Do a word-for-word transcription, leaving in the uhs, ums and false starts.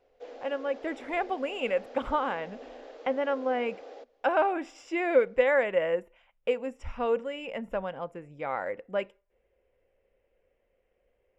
And I'm like, their trampoline, it's gone. And then I'm like, oh, shoot, there it is. It was totally in someone else's yard. Like,